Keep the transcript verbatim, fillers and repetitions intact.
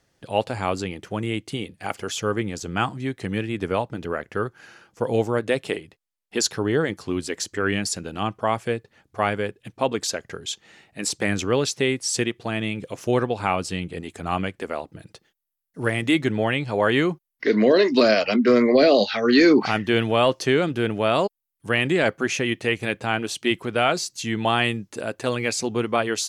to Alta Housing in twenty eighteen after serving as a Mountain View Community Development Director for over a decade. His career includes experience in the nonprofit, private, and public sectors, and spans real estate, city planning, affordable housing, and economic development. Randy, good morning. How are you? Good morning, Vlad. I'm doing well. How are you? I'm doing well, too. I'm doing well. Randy, I appreciate you taking the time to speak with us. Do you mind uh, telling us a little bit about your,